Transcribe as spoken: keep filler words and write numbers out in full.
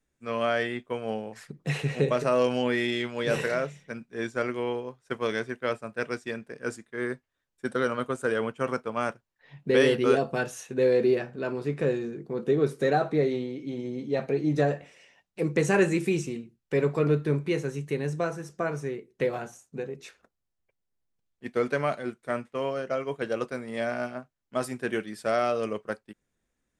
No hay como un pasado muy, muy atrás. en- Es algo, se podría decir que bastante reciente, así que siento que no me costaría mucho retomar. Ve, y to- Debería, parce, debería. La música es, como te digo, es terapia y, y, y, apre- y ya empezar es difícil, pero cuando tú empiezas y tienes bases, parce, te vas derecho. y todo el tema, el canto era algo que ya lo tenía más interiorizado, lo practicaba.